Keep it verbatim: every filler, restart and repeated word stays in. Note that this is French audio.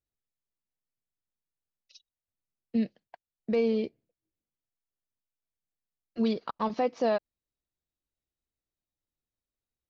Mm. Ben, oui, en fait,